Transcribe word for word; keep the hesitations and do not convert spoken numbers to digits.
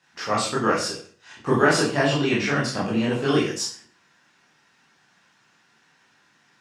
Trust Progressive. Progressive Casualty Insurance Company and Affiliates.